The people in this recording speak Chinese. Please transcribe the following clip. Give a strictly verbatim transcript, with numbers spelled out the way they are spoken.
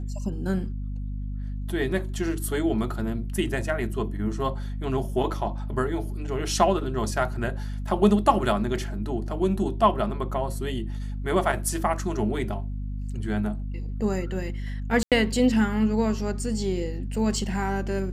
就很嫩。对，那就是所以我们可能自己在家里做，比如说用那种火烤，不是用那种烧的那种虾，可能它温度到不了那个程度，它温度到不了那么高，所以没办法激发出那种味道。你觉得呢？对对，而且经常如果说自己做其他的